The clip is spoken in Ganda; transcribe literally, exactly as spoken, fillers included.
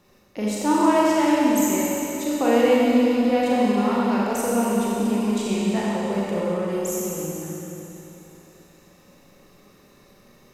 Ekitongole kya UNICEF kikolera emirimu gyakyo mu mawanga agasoba mu kikumi mu kyenda okwetooloola ensi yonna.